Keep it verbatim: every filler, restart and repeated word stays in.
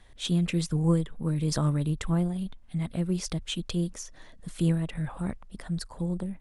She enters the wood, where it is already twilight, and at every step she takes, the fear at her heart becomes colder.